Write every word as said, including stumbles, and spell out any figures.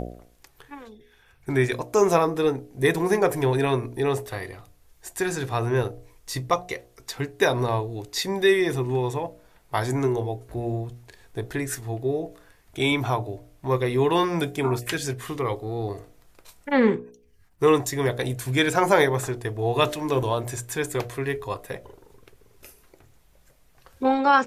근데 이제 어떤 사람들은 내 동생 같은 경우는 이런 이런 스타일이야. 스트레스를 받으면 집 밖에 절대 안 나가고 침대 위에서 누워서 맛있는 거 먹고 넷플릭스 보고 게임하고 뭐 약간 이런 느낌으로 스트레스를 풀더라고. 응. 너는 지금 약간 이 두 개를 상상해봤을 때 뭐가 좀 더 너한테 스트레스가 풀릴 것 같아? 뭔가